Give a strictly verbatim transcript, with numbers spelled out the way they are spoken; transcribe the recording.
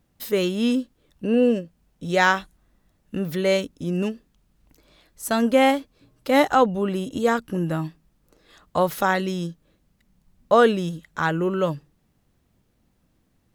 Feyi, ŋu, ya, mvle, inu. Sange ke obuli iyakunda, ofali oli alolo.